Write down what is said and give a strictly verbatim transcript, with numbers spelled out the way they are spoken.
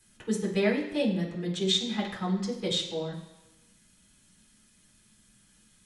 'Twas the very thing that the magician had come to fish for.